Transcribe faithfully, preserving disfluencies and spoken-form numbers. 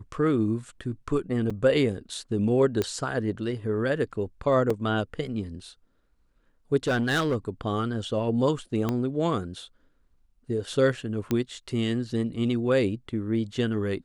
prove to put in abeyance the more decidedly heretical part of my opinions, which I now look upon as almost the only ones, the assertion of which tends in any way to regenerate